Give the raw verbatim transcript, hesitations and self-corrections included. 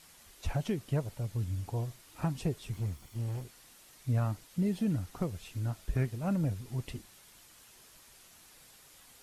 자주 개봤다 보인고 함세 지게 야 내주나 커버시나 벽을 안으면 우티